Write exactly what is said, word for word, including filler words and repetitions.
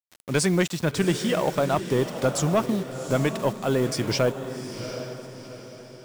Und deswegen möchte ich natürlich hier auch ein Update dazu machen, damit auch alle jetzt hier Bescheid